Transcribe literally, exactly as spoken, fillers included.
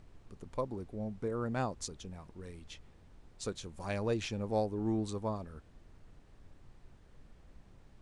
but the public won't bear him out such an outrage, such a violation of all the rules of honor.